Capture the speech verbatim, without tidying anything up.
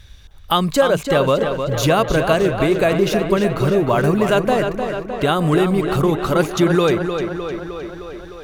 आमच्या रस्त्यावर ज्या प्रकारे बेकायदेशीरपणे घरं वाढवली जातायत त्यामुळे मी खरोखरच चिडलोय.